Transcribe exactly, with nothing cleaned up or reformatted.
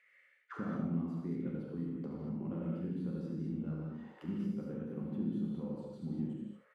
Stjärnorna speglades på ytan och när den krusade cylinder gnistrade det för de tusentals små ljus.